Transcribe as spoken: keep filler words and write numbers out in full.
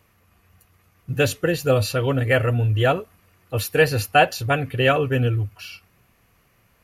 Després de la Segona Guerra Mundial, els tres estats van crear el Benelux.